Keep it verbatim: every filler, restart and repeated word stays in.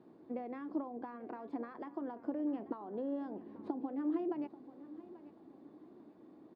เดินหน้าโครงการเราชนะและคนละครึ่งอย่างต่อเนื่องส่งผลทำให้บรรยากาศ